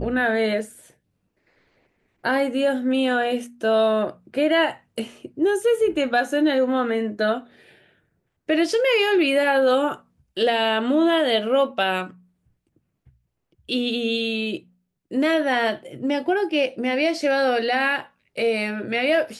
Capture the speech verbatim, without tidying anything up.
una vez. Ay, Dios mío, esto. Que era. No sé si te pasó en algún momento, pero yo me había olvidado la muda de ropa. Y nada, me acuerdo que me había llevado la. eh, me había